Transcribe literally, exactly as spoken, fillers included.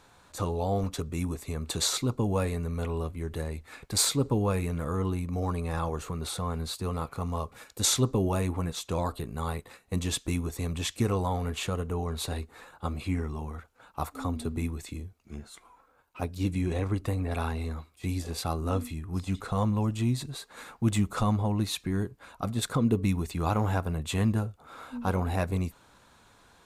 to long to be with him, to slip away in the middle of your day, to slip away in the early morning hours when the sun has still not come up, to slip away when it's dark at night and just be with him. Just get alone and shut a door and say, I'm here, Lord. I've come to be with you. Yes, Lord. I give you everything that I am. Jesus, I love you. Would you come, Lord Jesus? Would you come, Holy Spirit? I've just come to be with you. I don't have an agenda. I don't have any